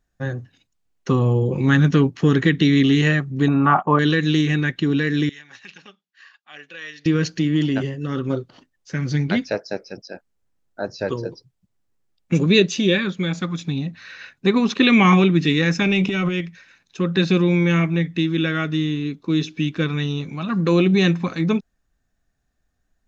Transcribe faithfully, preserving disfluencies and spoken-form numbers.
तो मैंने तो फोर के टीवी ली है, बिना ओएलईडी ली है ना क्यूलेड ली है, मैंने तो अल्ट्रा एच डी बस टीवी ली अच्छा है नॉर्मल, सैमसंग की। अच्छा अच्छा अच्छा अच्छा अच्छा तो अच्छा अच्छा। वो भी अच्छी है, उसमें ऐसा कुछ नहीं है। देखो उसके लिए माहौल भी चाहिए, ऐसा नहीं कि आप एक छोटे से रूम में आपने एक टीवी लगा दी, कोई स्पीकर नहीं, मतलब डोल्बी एकदम।